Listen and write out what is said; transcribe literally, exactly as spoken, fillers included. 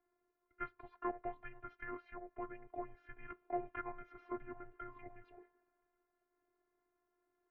Estos campos de investigación pueden coincidir, aunque no necesariamente es lo mismo.